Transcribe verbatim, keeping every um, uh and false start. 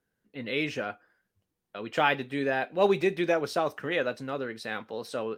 in Asia. Uh, we tried to do that. Well, we did do that with South Korea. That's another example. So